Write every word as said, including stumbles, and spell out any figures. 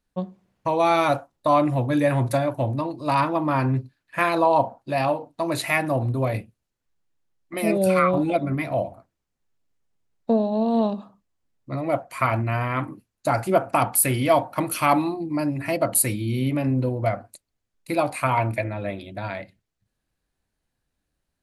เพราะว่าตอนผมไปเรียนผมจำได้ว่าผมต้องล้างประมาณห้ารอบแล้วต้องไปแช่นมด้วยไม่โงั้นคาวเลือดหมันไม่ออกอะโอ้มันต้องแบบผ่านน้ำจากที่แบบตับสีออกค้ำๆมันให้แบบสีมันดูแบบที่เราทานกันอะไรอย่างงี้ได้